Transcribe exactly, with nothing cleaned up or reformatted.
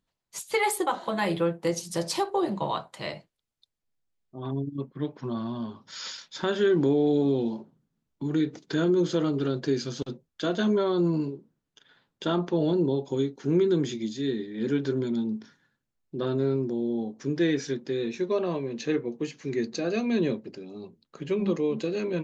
스트레스 받거나 이럴 때 진짜 최고인 것 같아. 아, 그렇구나. 사실 뭐, 우리 대한민국 사람들한테 있어서 짜장면, 짬뽕은 뭐 거의 국민 음식이지. 예를 들면은 나는 뭐 군대에 있을 때 휴가 나오면 제일 먹고 싶은 게 짜장면이었거든. 그 정도로 짜장면